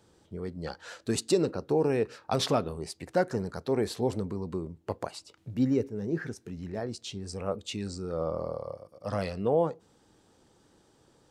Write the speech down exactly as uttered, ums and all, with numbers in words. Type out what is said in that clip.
дня. То есть те, на которые аншлаговые спектакли, на которые сложно было бы попасть. Билеты на них распределялись через, через Районо.